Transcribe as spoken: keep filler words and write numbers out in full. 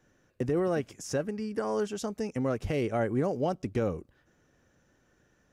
They were like seventy dollars or something. And we're like, hey, all right, we don't want the goat.